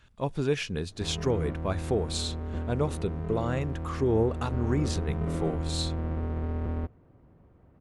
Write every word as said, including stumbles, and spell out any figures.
Opposition is destroyed by force, and often blind, cruel, unreasoning force.